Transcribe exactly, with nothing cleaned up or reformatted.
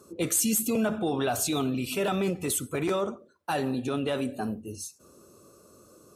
Existe una población ligeramente superior al millón de habitantes.